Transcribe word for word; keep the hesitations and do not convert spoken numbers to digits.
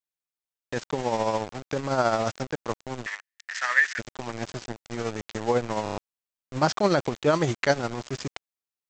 Es como un tema bastante profundo, ¿sabes? Es como en ese sentido de que, bueno, más con la cultura mexicana, no sé si